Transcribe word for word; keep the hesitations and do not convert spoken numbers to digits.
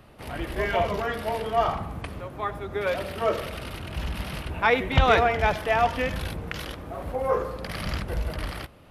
How do you feel? So far the rain's holding up. So far so good. That's good. How you feeling? Feeling nostalgic? Of course.